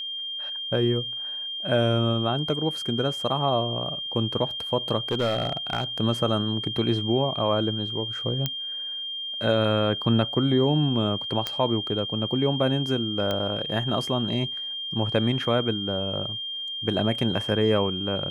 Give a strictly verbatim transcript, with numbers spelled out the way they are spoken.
ايوه. آه عندي تجربة في اسكندرية الصراحة. كنت رحت فترة كده، قعدت مثلا ممكن تقول أسبوع أو أقل من أسبوع بشوية. آه كنا كل يوم، آه، كنت مع أصحابي وكده، كنا كل يوم بقى ننزل. آه يعني احنا أصلا إيه، مهتمين شوية بال بالأماكن الأثرية